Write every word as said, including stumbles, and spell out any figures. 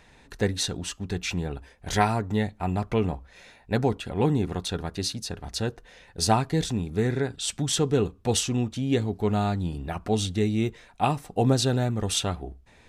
který se uskutečnil řádně a naplno, neboť loni v roce dva tisíce dvacet zákeřný vir způsobil posunutí jeho konání na později a v omezeném rozsahu.